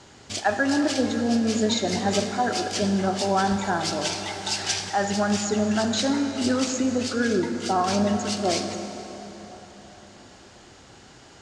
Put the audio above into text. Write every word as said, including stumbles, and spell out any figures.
Every individual musician has a part within the whole ensemble. As one student mentioned, you will see the groove falling into place.